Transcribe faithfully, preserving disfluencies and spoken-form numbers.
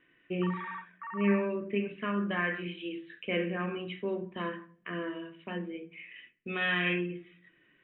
Eu tenho saudades disso, quero realmente voltar a fazer. Mas